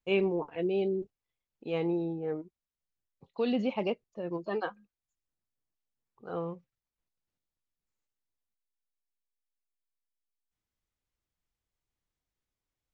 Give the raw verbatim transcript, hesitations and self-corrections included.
وأمان يعني. كل دي حاجات ممتنة. اه.